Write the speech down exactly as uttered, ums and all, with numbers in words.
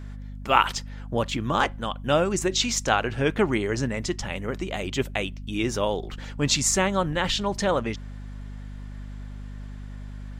But what you might not know is that she started her career as an entertainer at the age of eight years old, when she sang on national television